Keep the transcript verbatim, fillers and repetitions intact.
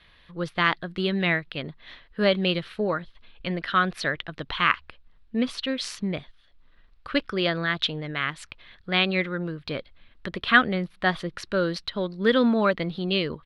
was that of the American who had made a fourth in the concert of the pack, Mister Smith. Quickly unlatching the mask, Lanyard removed it, but the countenance thus exposed told little more than he knew.